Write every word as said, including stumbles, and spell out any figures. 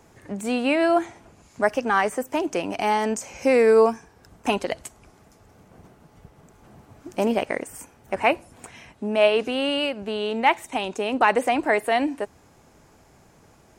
Do you recognize this painting, and who painted it? Any takers? Okay. Maybe the next painting by the same person.